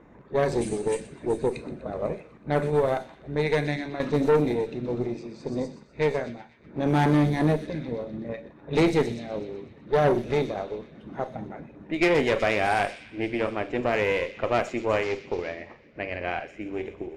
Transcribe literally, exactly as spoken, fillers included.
ရစေလို့တဲ့ဝတ်ဖို့ဖြစ်ပါပါတယ်နောက်တစ်ခုကအမေရိကန်နိုင်ငံမှာကျင့်သုံးနေတဲ့ဒီမိုကရေစီစနစ်ထဲကမှမြန်မာနိုင်ငံနဲ့တင့်တော်တဲ့အလေးချိန်များကိုရယူလေ့လာဖို့ဖတ်ပန်ပါတယ်ပြီးခဲ့တဲ့ရက်ပိုင်းကနေပြီးတော့မှကျင်းပတဲ့ကမ္ဘာစီးပွားရေးဖိုရမ်နိုင်ငံတကာအစည်းအဝေးတစ်ခု